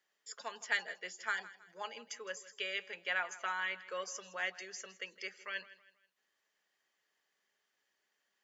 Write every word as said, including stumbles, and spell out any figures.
content at this time, wanting to escape and get outside, go somewhere, do something different.